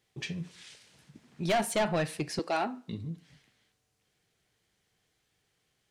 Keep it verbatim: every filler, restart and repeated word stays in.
Coaching? Ja, sehr häufig sogar. Mhm.